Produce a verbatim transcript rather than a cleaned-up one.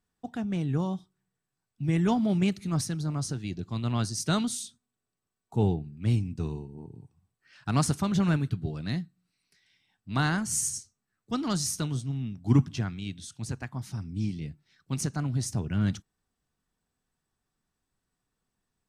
Qual que é a melhor, o melhor momento que nós temos na nossa vida? Quando nós estamos comendo. A nossa fama já não é muito boa, né? Mas, quando nós estamos num grupo de amigos, quando você está com a família, quando você está num restaurante,